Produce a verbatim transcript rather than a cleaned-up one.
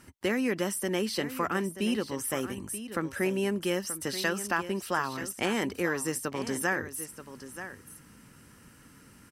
They're your destination They're for your unbeatable destination savings, for unbeatable from premium savings, gifts from to show-stopping flowers and irresistible and desserts. Irresistible desserts.